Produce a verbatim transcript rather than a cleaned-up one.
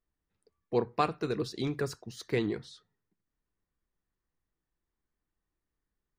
Por parte de los incas cuzqueños.